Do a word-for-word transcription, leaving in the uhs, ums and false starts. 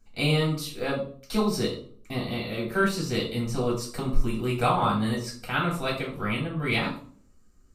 and uh, kills it and, and curses it until it's completely gone, and it's kind of like a random react